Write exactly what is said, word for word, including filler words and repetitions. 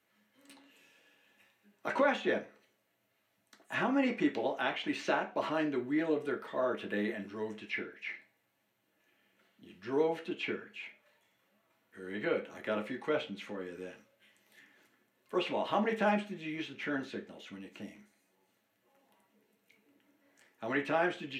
A question. How many people actually sat behind the wheel of their car today and drove to church? You drove to church. Very good. I got a few questions for you then. First of all, how many times did you use the turn signals when you came? How many times did you